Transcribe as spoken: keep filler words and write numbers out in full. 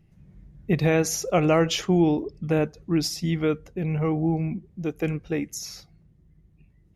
It has a large hool that receiveth in her womb the thin plates.